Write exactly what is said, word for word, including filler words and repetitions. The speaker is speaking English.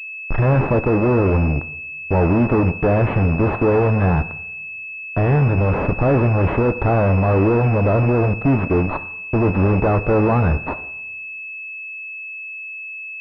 Pass like a whirlwind, while we go dashing this way and that. And in a surprisingly short time our willing and unwilling fugitives would have lived out their lives.